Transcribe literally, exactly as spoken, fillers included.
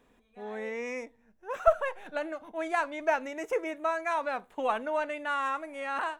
อุ้ยแล้วหนูอุ้ยอยากมีแบบนี้ในชีวิตบ้างอ่ะแบบผัวนัวในน้ำอย่างเงี้ย